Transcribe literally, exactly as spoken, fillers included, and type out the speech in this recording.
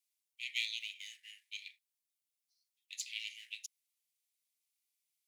Maybe a little harder, but it's kind of hard to